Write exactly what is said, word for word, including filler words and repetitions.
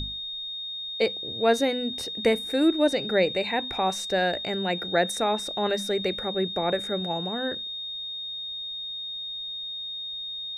it wasn't, the food wasn't great. They had pasta and like red sauce. Honestly, they probably bought it from Walmart.